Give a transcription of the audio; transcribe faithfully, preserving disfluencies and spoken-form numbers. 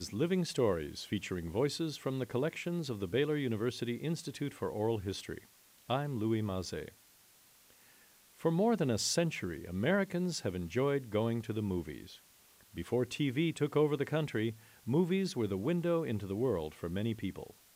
Living Stories, featuring voices from the collections of the Baylor University Institute for Oral History. I'm Louis Mazet. For more than a century, Americans have enjoyed going to the movies. Before T V took over the country, movies were the window into the world for many people.